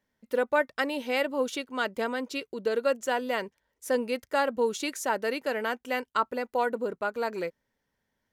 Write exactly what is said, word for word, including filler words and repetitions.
चित्रपट आनी हेर भौशीक माध्यमांची उदरगत जाल्ल्यान संगीतकार भौशीक सादरीकरणांतल्यान आपलें पोट भरपाक लागले.